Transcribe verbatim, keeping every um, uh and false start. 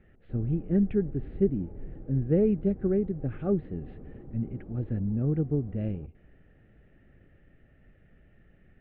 So he entered the city, and they decorated the houses, and it was a notable day.